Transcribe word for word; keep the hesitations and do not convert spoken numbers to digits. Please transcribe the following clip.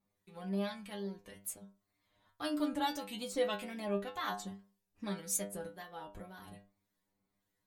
neanche all'altezza. Ho incontrato chi diceva che non ero capace, ma non si azzardava a provare.